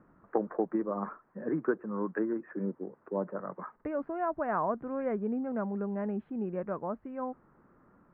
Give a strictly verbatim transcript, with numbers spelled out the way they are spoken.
ပုံဖော်ပေးပါအဲ့ဒီအတွက်ကျွန်တော်တို့ဒိတ်ရိတ်ဆွေးနွေးဖို့တွားကြတာပါတရုတ်ဆိုရဖွဲ့ရောသူတို့ရဲ့ယင်းနှိမ့်မြုပ်နှံမှုလုပ်ငန်းတွေရှိနေတဲ့အတွက်ကောစီယုံ